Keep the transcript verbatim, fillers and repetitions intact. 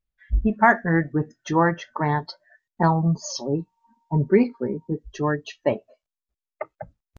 He partnered with George Grant Elmslie and briefly with George Fake.